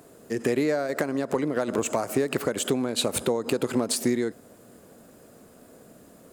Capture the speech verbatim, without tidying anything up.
Η εταιρεία έκανε μια πολύ μεγάλη προσπάθεια και ευχαριστούμε σε αυτό και το χρηματιστήριο